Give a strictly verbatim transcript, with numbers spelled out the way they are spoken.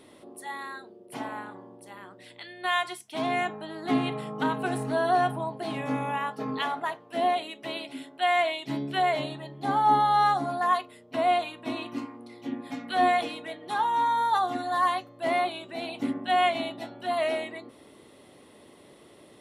down, down, down. And I just can't believe my first love won't be around. And I'm like, baby, baby, baby, no, like, baby, baby, no, like, baby, baby, baby.